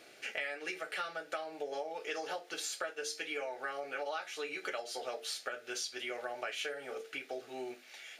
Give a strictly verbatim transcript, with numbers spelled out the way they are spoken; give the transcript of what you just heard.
And leave a comment down below. It'll help to spread this video around. Well, actually, you could also help spread this video around by sharing it with people who